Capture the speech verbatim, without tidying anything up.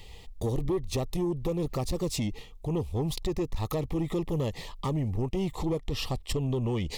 Corbett জাতীয় উদ্যানের কাছাকাছি কোনো হোমস্টেতে থাকার পরিকল্পনায় আমি মোটেই খুব একটা স্বাচ্ছন্দ্য নই।